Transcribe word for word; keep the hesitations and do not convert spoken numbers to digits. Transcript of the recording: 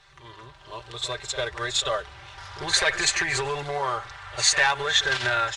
Mm-hmm. Well, looks like it's got a great start. It looks like this tree's a little more established and uh,